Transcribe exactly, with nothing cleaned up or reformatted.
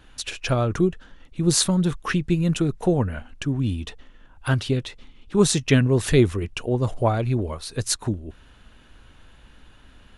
childhood, he was fond of creeping into a corner to read, and yet he was a general favourite all the while he was at school.